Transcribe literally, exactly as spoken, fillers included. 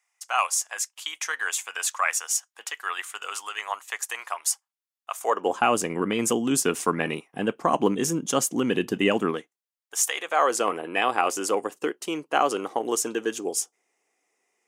Spouse has key triggers for this crisis, particularly for those living on fixed incomes. Affordable housing remains elusive for many, and the problem isn't just limited to the elderly. The state of Arizona now houses over thirteen thousand homeless individuals.